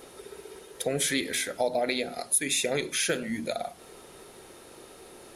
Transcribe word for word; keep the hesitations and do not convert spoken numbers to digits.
同时也是澳大利亚最享有盛誉的